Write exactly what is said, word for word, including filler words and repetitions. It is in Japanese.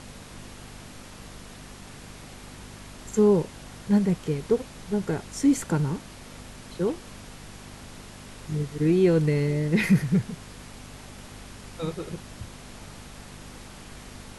そう、なんだっけ、ど、なんか、スイスかなでしょ。ずるいよね。